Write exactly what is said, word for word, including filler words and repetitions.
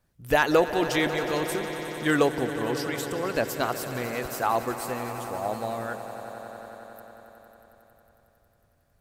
That local gym you go to, your local grocery store that's not Smith's, Albertsons, Walmart.